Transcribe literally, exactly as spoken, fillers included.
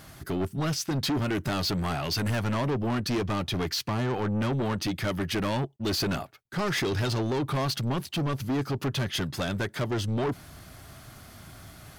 with less than two hundred thousand miles and have an auto warranty about to expire or no warranty coverage at all? Listen up. CarShield has a low-cost month-to-month vehicle protection plan that covers more